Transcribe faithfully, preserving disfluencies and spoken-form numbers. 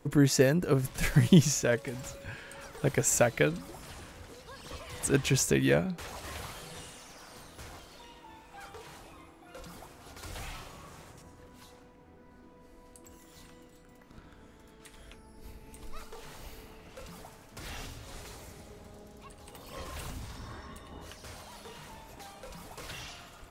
percent of three seconds. Like a second. It's interesting, yeah.